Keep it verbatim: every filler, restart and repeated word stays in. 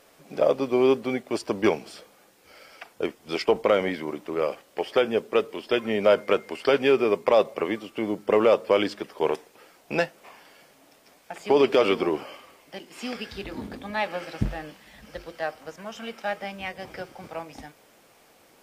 Няма да доведат до никаква стабилност. Е, защо правим избори тогава? Последния, предпоследния и най-предпоследния да, да правят правителство и да управляват. Това ли искат хората? Не. Какво да кажа друго? Силви Кирилов, като най-възрастен депутат, възможно ли това да е някакъв компромис?